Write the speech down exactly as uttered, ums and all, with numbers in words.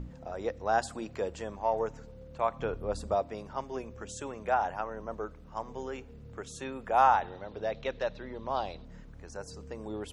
Uh, yet last week, uh, Jim Hallworth talked to us about being humbly pursuing God. How many remember humbly pursue God? Remember that? Get that through your mind, because that's the thing we were